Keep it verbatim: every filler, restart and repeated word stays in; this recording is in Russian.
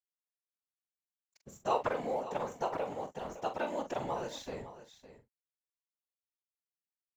С добрым утром, с добрым утром, с добрым утром, малыши.